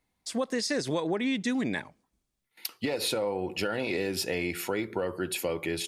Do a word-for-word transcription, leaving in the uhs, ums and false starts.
That's what this is. What What are you doing now? Yeah, so Journey is a freight brokerage focused